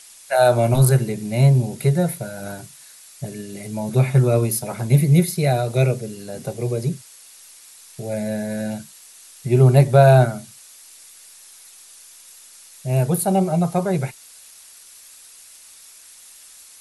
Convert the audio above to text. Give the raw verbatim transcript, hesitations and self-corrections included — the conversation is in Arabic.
مناظر لبنان وكده، فالموضوع حلو قوي صراحة. نف- نفسي اجرب التجربة دي. ويقولوا هناك بقى. آه، بص انا انا طبعي